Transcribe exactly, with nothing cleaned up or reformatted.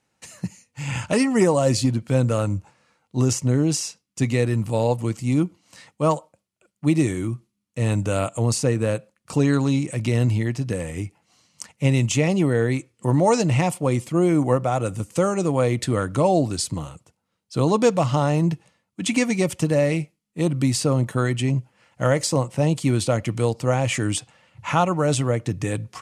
I didn't realize you depend on listeners to get involved with you. Well, we do. And uh, I want to say that clearly again here today. And in January, we're more than halfway through. We're about a the third of the way to our goal this month. So a little bit behind. Would you give a gift today? It'd be so encouraging. Our excellent thank you is Doctor Bill Thrasher's How to Resurrect a Dead